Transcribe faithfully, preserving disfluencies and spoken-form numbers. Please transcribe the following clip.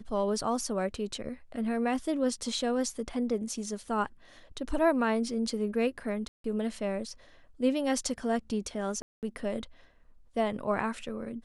Paul was also our teacher, and her method was to show us the tendencies of thought, to put our minds into the great current of human affairs, leaving us to collect details as we could, then or afterward.